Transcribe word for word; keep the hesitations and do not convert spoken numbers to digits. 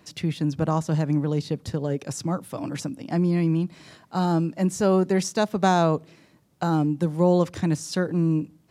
institutions, but also having a relationship to like a smartphone or something. I mean, you know what I mean? Um, and so there's stuff about um, the role of kind of certain